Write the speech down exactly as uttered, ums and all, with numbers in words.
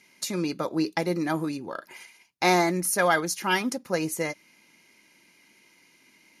to me, but we I didn't know who you were. And so I was trying to place it.